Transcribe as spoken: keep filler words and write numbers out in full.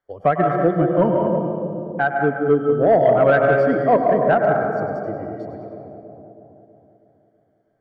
Well, if I could just hold my phone at the, the, the wall and I would actually see, oh, hey, that's what that says T V looks like.